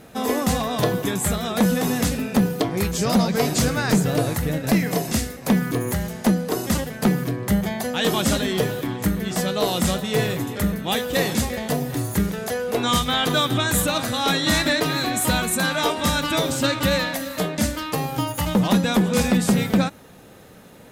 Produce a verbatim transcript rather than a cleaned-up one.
ای ماشاءالله ایشالا آزادیه مایکل نامرد و فسا خاین سرسرا و تو شکه آدم خورشی